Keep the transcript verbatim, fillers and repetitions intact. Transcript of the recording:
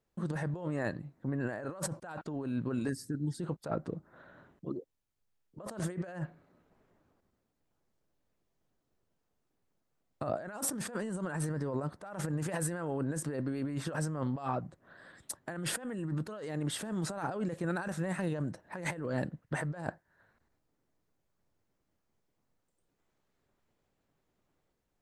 كنت بحبهم يعني من الرقصه بتاعته وال- والموسيقى بتاعته. بطل في ايه بقى؟ اه انا اصلا مش فاهم ايه نظام الحزيمه دي والله. كنت اعرف ان في حزيمه والناس بي- بي- بيشيلوا حزيمه من بعض. انا مش فاهم البطوله يعني، مش فاهم مصارعه قوي، لكن انا عارف ان هي حاجه جامده، حاجه حلوه يعني بحبها.